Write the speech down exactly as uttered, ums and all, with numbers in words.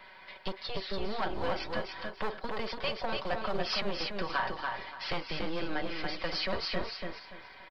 et qui est venu à l'Ouest pour protester contre la commission électorale. Cette énième manifestation